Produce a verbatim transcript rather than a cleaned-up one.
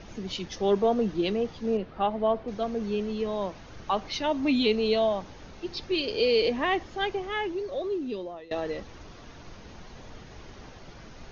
Nasıl bir şey? Çorba mı, yemek mi, kahvaltıda mı yeniyor, akşam mı yeniyor? Hiçbir e, her sanki her gün onu yiyorlar yani.